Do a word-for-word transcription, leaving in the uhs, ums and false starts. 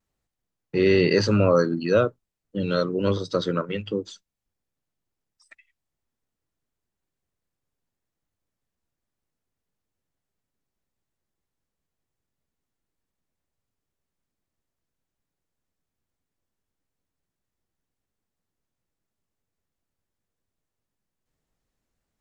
eh, esa modalidad en algunos estacionamientos.